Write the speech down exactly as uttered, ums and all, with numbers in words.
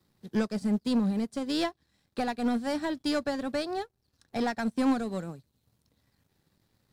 lo que sentimos en este día que la que nos deja el tío Pedro Peña en la canción Oro Boroy.